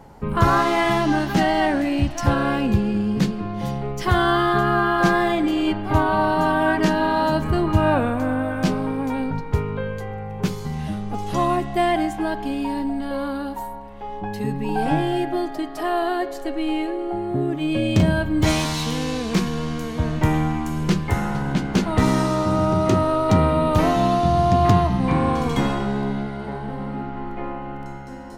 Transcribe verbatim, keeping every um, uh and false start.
I am a very tiny, tiny part of the world, a part that is lucky enough to be able to touch the beauty of nature.